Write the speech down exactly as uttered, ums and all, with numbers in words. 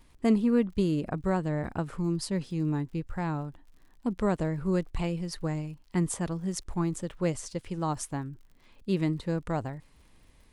Then he would be a brother of whom Sir Hugh might be proud, a brother who would pay his way and settle his points at whist if he lost them, even to a brother.